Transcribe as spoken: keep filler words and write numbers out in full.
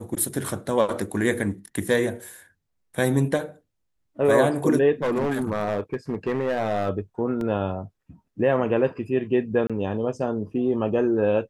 الكورسات اللي خدتها وقت الكليه كانت كفايه، فاهم انت؟ ايوه، في فيعني كل ده كلية علوم تمام. آه، قسم كيمياء بتكون آه، ليها مجالات كتير جدا. يعني مثلا في مجال